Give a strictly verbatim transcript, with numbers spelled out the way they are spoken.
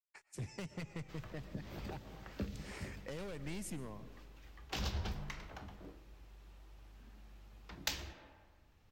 Es buenísimo.